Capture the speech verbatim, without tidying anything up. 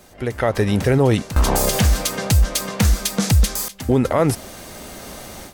Plecate dintre noi. Un an